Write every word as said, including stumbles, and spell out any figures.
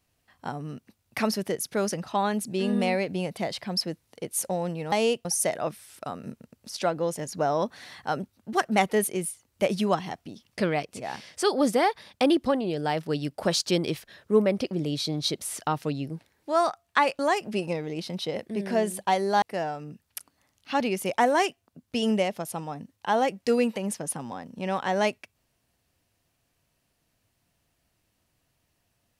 um, comes with its pros and cons. Being mm. married, being attached comes with its own, you know, like, set of um, struggles as well. Um, what matters is that you are happy. Correct. Yeah. So was there any point in your life where you question if romantic relationships are for you? Well, I like being in a relationship because mm. I like, um, how do you say, I like being there for someone. I like doing things for someone. You know, I like